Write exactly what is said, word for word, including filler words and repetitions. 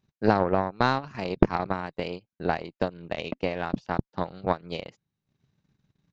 流浪貓喺跑馬地禮頓里嘅垃圾桶搵野食